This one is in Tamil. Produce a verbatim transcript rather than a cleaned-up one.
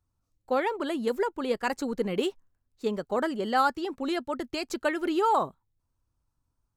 கொழம்புல எவ்ளோ புளிய கரைச்சு ஊத்துனேடி? எங்க கொடல் எல்லாத்தையும் புளியப் போட்டு தேய்ச்சு கழுவுறியோ?